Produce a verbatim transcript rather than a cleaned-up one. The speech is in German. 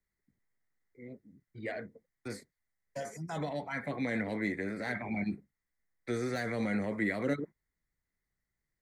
Ja, das, das ist aber auch einfach mein Hobby. Das ist einfach mein, das ist einfach mein Hobby. Aber da,